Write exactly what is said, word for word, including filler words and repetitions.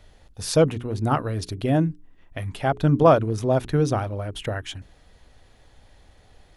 The subject was not raised again, and Captain Blood was left to his idle abstraction.